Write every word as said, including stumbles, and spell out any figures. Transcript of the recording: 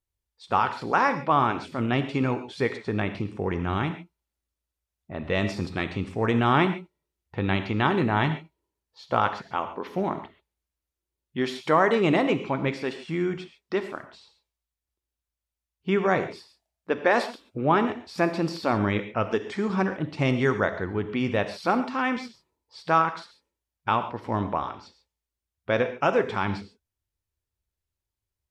Stocks lagged bonds from nineteen oh six to nineteen forty-nine. And then since nineteen forty-nine to nineteen ninety-nine, stocks outperformed. Your starting and ending point makes a huge difference. He writes, the best one-sentence summary of the two hundred ten year record would be that sometimes stocks outperform bonds, but at other times